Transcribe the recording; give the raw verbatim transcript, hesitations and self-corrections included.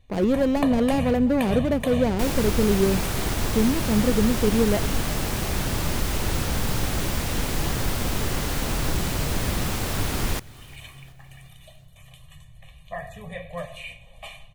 பயிரெல்லாம் நல்லா வளர்ந்தும் அறுவடை செய்ய ஆள் கிடைக்கலையே, என்ன பண்றதுன்னு தெரியல.